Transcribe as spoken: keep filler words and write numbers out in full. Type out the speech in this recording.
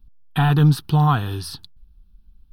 Adam's pliers.